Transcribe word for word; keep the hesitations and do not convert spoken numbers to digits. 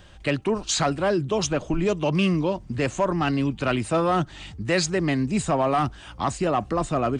que el Tour saldrá el dos de julio, domingo, de forma neutralizada desde Mendizabala hacia la Plaza de la Virgen